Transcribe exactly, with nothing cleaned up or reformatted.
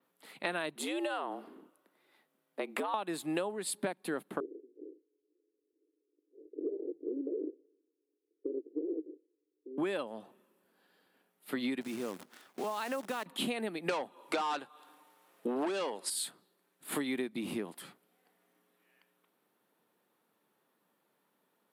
And I do know that God is no respecter of persons. Will for you to be healed. Well, I know God can heal me. No, God wills for you to be healed.